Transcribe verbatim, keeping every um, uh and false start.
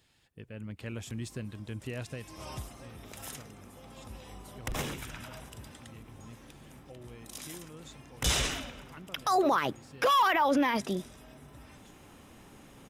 hvad det man kalder sionisterne, den, den fjerde stat. Oh my god, that was nasty!